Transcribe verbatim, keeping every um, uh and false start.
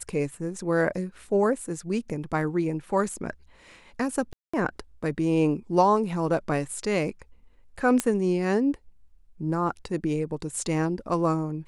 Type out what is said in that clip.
cases where a force is weakened by reinforcement, as a plant, by being long held up by a stake, comes in the end not to be able to stand alone.